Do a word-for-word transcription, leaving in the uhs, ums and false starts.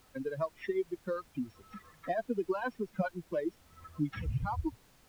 and then help shave the curved pieces. After the glass was cut in place, we took copper